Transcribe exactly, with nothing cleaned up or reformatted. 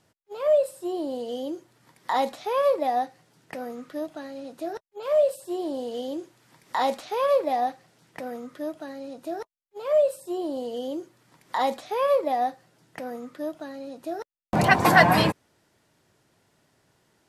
I've never seen a turtle going poop on a toilet. I've never seen a turtle going poop on a toilet. I've never seen a turtle going poop on a toilet. We have to touch these.